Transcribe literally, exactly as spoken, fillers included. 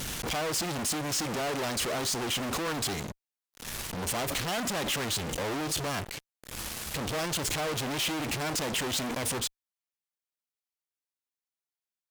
policies and C D C guidelines for isolation and quarantine. Number five, contact tracing. Oh, it's back. Compliance with college-initiated contact tracing efforts